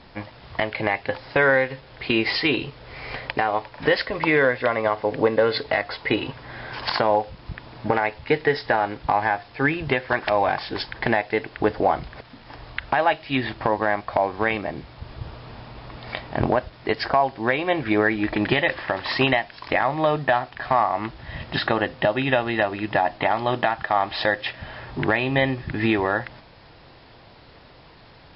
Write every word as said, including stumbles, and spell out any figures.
and connect a third P C. Now, this computer is running off of Windows X P, so when I get this done, I'll have three different O Ss connected with one. I like to use a program called Raymond. And what it's called Raymond Viewer. You can get it from C net download dot com. Just go to w w w dot download dot com, search Raymond Viewer,